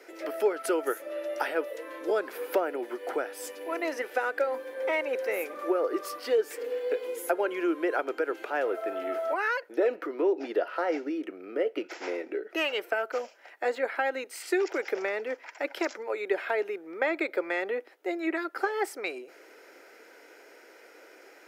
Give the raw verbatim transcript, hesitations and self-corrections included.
Before it's over, I have one final request. What is it, Falco? Anything. Well, it's just, I want you to admit I'm a better pilot than you. What? Then promote me to High Lead Mega Commander. Dang it, Falco. As your High Lead Super Commander, I can't promote you to High Lead Mega Commander, then you'd outclass me.